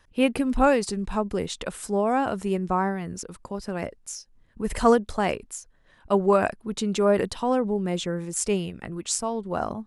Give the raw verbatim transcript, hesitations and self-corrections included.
He had composed and published a flora of the environs of Cauteretz, with coloured plates, a work which enjoyed a tolerable measure of esteem and which sold well.